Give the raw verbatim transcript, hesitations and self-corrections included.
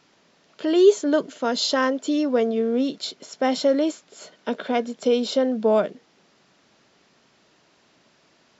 please look for Shante when you reach Specialists Accreditation Board